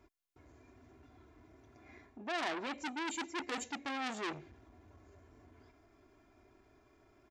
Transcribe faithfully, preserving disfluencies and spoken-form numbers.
Да, я тебе еще цветочки положу.